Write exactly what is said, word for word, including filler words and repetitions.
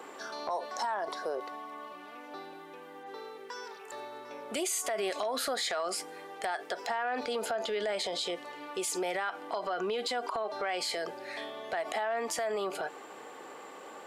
of parenthood. This study also shows that the parent-infant relationship is made up of a mutual cooperation by parents and infant.